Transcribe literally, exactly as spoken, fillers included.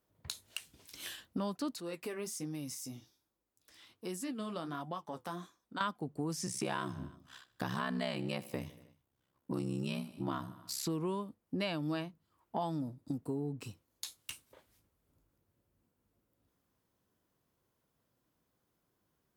N'ụtụtụ ekeresimesi, ezinụlọ na-agbakọta n'akụkụ osisi ahụ ka ha na-enyefe onyinye ma soro na-enwe ọṅụ nke oge.